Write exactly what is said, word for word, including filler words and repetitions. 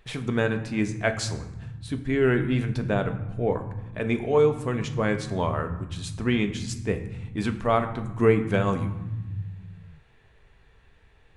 The flesh of the manatee is excellent, superior even to that of pork, and the oil furnished by its lard, which is three inches thick, is a product of great value.